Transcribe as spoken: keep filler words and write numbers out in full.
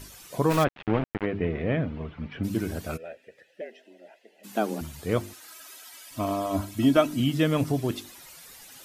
코로나 지원책에 대해 뭐 좀 준비를 해달라 이렇게 특별 주문을 하긴 했다고 하는데요. 어, 민주당 이재명 후보